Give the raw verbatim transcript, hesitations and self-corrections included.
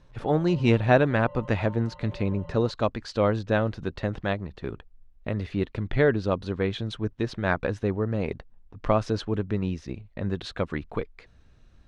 If only he had had a map of the heavens containing telescopic stars down to the tenth magnitude, and if he had compared his observations with this map as they were made, the process would have been easy and the discovery quick.